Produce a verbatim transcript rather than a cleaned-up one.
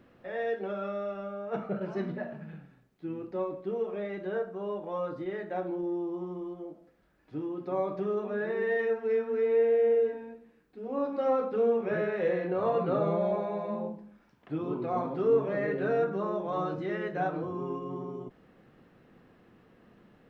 Et non, c'est bien. Tout entouré de beaux rosiers d'amour. Tout entouré, oui, oui. Tout entouré, non, non. Tout entouré de beaux rosiers d'amour.